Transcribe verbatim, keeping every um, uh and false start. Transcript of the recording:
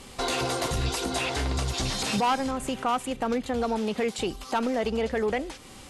வாரணாசி காசி தமிழ்ச் சங்கமம் நிகழ்ச்சி தமிழ் அறிஞர்களுடன்